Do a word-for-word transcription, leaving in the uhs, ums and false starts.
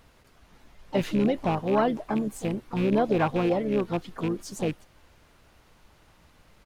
Elle fut nommée par Roald Amundsen en l'honneur de la Royal Geographical Society.